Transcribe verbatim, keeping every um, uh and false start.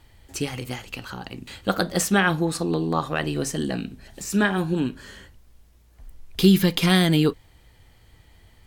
يا لذلك الخائن لقد أسمعه صلى الله عليه وسلم أسمعهم كيف كان